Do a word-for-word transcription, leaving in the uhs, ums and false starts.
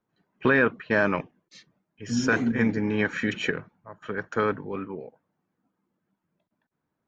"Player Piano" is set in the near future, after a Third World War.